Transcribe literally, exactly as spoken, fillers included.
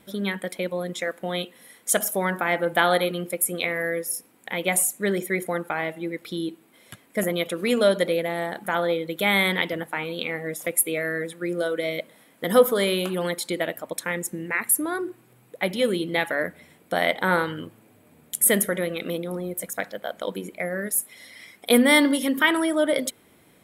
looking at the table in SharePoint. Steps four and five of validating, fixing errors. I guess really three, four, and five you repeat, because then you have to reload the data, validate it again, identify any errors, fix the errors, reload it. Then hopefully you only have to do that a couple times maximum. Ideally never, but um, since we're doing it manually, it's expected that there'll be errors. And then we can finally load it into